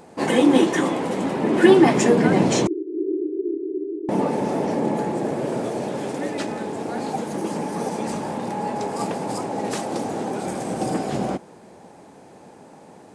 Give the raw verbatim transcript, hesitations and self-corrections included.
Pre-Metro. Pre-Metro connection.